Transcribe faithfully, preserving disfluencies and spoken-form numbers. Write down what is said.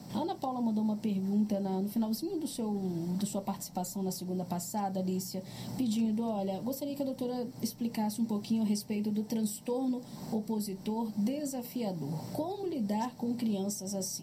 Ana Paula mandou uma pergunta na, no finalzinho do seu, da sua participação na segunda passada, Alicia, pedindo, olha, gostaria que a doutora explicasse um pouquinho a respeito do transtorno opositor desafiador. Como lidar com crianças assim?